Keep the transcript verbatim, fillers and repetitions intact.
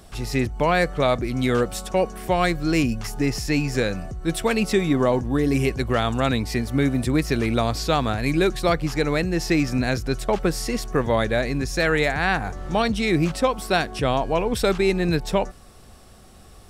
She says by a club in Europe's top five leagues this season. The twenty-two-year-old really hit the ground running since moving to Italy last summer, and he looks like he's going to end the season as the top assist provider in the Serie A. Mind you, he tops that chart while also being in the top